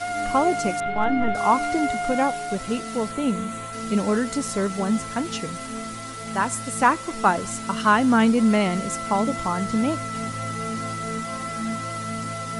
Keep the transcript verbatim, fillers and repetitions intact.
politics, one has often to put up with hateful things in order to serve one's country. That's the sacrifice a high-minded man is called upon to make.